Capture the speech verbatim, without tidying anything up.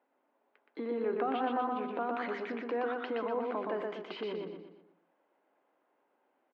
Il est le benjamin du peintre et sculpteur Piero Fantastichini.